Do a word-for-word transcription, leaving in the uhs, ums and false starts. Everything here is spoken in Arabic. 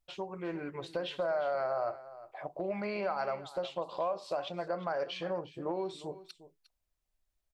شغل المستشفى حكومي على مستشفى خاص عشان اجمع قرشين والفلوس و...